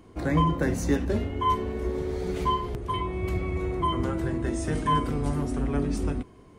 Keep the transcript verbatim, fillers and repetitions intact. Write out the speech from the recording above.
treinta y siete. Número treinta y siete, y otros vamos a mostrar la vista.